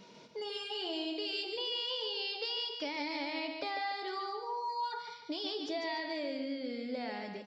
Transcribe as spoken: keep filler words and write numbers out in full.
ನೀಡಿ ನೀಡಿ ಕೆಟ್ಟರೂ ನಿಜವಿಲ್ಲದೆ